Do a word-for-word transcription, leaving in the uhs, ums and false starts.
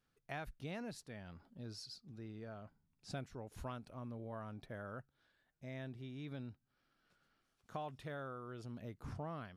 Afghanistan is the uh, central front on the war on terror, and he even called terrorism a crime.